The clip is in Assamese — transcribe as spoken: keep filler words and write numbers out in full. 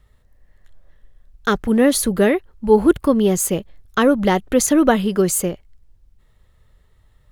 আপোনাৰ ছুগাৰ বহুত কমি আছে আৰু ব্লাড প্ৰেছাৰো বাঢ়ি গৈছে।